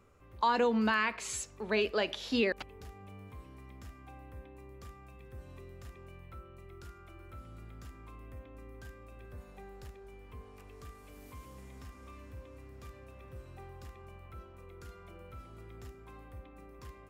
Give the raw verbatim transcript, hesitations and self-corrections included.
auto max rate like here.